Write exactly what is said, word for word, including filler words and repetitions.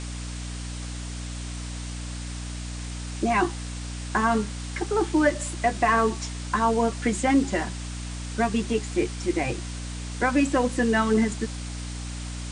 Now, a um, couple of words about our presenter, Ravi Dixit, today. Ravi is also known as the